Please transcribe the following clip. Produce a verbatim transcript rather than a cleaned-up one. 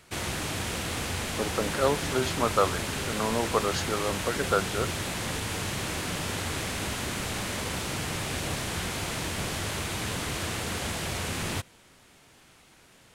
Per tancar el fleix metàl·lic en una operació d'empaquetatge,